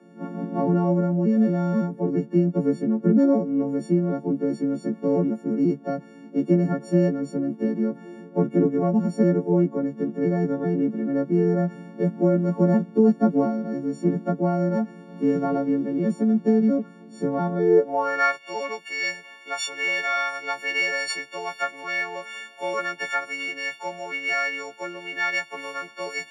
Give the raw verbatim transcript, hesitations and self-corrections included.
Una obra muy anhelada por distintos vecinos primeros, los vecinos de Fulgencio del sector, los floristas y quienes acceden al cementerio, porque lo que vamos a hacer hoy con esta entrega de Rey y Primera Piedra es poder mejorar toda esta cuadra, es decir, esta cuadra que da la bienvenida al cementerio, se va a remodelar todo lo que es la solera, las veredas, es decir, todo va a estar nuevo, con antejardines, con mobiliario, con luminarias, por lo tanto